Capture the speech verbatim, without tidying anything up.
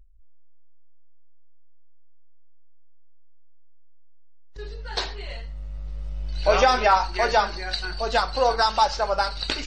Hocam ya, hocam, hocam program başlamadan